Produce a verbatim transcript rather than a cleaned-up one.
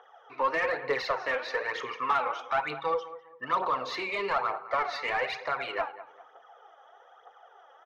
poder deshacerse de sus malos hábitos, no consiguen adaptarse a esta vida.